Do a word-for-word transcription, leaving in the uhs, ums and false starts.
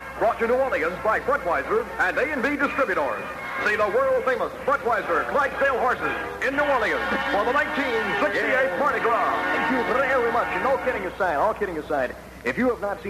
Brought to New Orleans by Budweiser and A and B Distributors. See the world-famous Budweiser Clydesdale horses in New Orleans for the nineteen sixty-eight Mardi Gras. Thank you very much. And no kidding aside, all kidding aside, if you have not seen